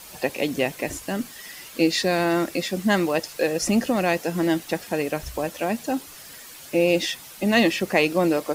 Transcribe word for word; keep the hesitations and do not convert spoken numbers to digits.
egyel kezdtem, és, és ott nem volt szinkron rajta, hanem csak felirat volt rajta, és én nagyon sokáig gondolkodtam